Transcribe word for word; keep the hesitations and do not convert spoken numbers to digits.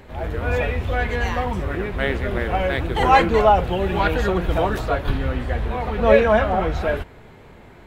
Amazing, amazing. Thank you. Well, I do a lot of boating. Well, I figured with the motorcycle, you know, you guys do. No, you don't have a motorcycle.